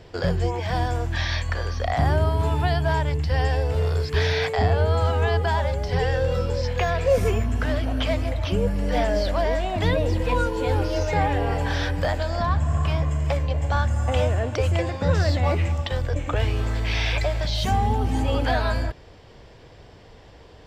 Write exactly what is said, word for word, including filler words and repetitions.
living hell, 'cause everybody tells, everybody tells. Got a secret, can you keep it? Swear this one will sell. Better lock it in your pocket, taking this one to the grave. If I show you, then